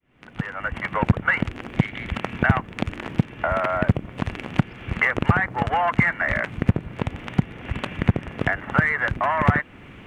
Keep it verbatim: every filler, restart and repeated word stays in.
Unless you go with me. Now, uh, if Mike will walk in there and say that, all right,